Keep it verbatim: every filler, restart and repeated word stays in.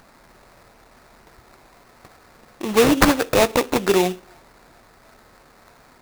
выйди в эту игру